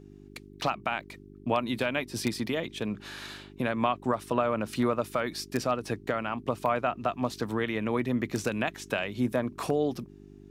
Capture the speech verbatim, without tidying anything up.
clap back, why don't you donate to C C D H? And, you know, Mark Ruffalo and a few other folks decided to go and amplify that. That must have really annoyed him, because the next day he then called